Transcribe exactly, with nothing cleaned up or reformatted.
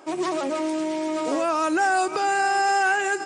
وعلى بيت